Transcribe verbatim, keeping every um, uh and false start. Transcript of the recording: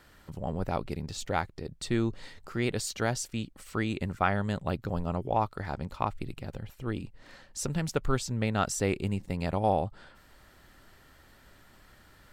One, without getting distracted. Two, create a stress-free environment like going on a walk or having coffee together. Three, sometimes the person may not say anything at all.